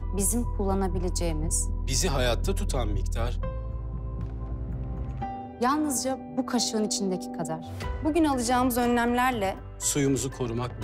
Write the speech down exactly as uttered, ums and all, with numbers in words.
bizim kullanabileceğimiz... Bizi hayatta tutan miktar... Yalnızca bu kaşığın içindeki kadar. Bugün alacağımız önlemlerle... Suyumuzu korumak